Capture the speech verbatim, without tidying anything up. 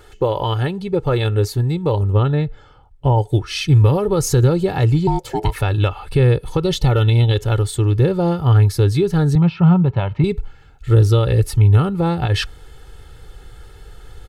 با آهنگی به پایان رسوندیم با عنوان آغوش، این بار با صدای علی فلاح که خودش ترانه این قطعه رو سروده و آهنگسازی و تنظیمش رو هم به ترتیب رضا اطمینان و اشک